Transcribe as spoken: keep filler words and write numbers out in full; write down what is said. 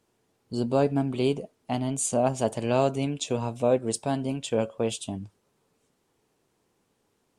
The boy mumbled an answer that allowed him to avoid responding to her question.